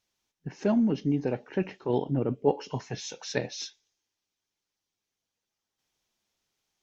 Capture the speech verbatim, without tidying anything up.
The film was neither a critical nor a box office success.